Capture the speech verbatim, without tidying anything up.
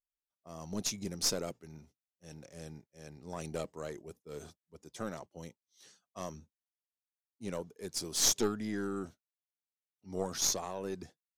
Um, once you get them set up and and and and lined up right with the with the turnout point, um, you know, it's a sturdier, more solid